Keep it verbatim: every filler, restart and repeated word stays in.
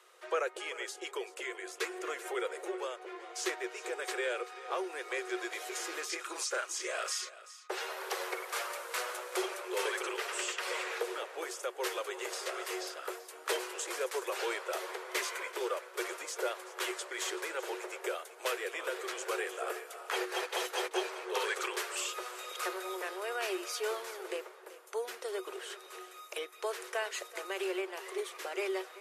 Para quienes y con quienes dentro y fuera de Cuba se dedican a crear aún en medio de difíciles circunstancias. Punto de Cruz, una apuesta por la belleza, belleza. Conducida por la poeta, escritora, periodista y exprisionera política María Elena Cruz Varela. Punto de Cruz. Estamos en una nueva edición de Punto de Cruz, el podcast de María Elena Cruz Varela.